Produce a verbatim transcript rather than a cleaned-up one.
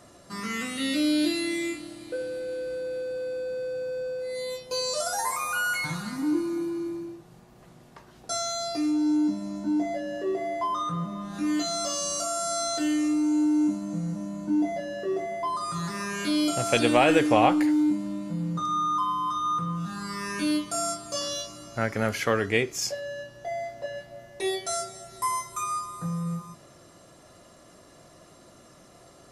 If I divide the clock, I can have shorter gates.